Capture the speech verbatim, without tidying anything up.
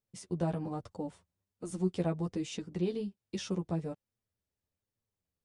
удары молотков, звуки работающих дрелей и шуруповерт.